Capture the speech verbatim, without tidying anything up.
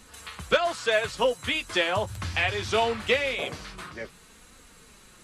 Bell says he'll beat Dale at his own game.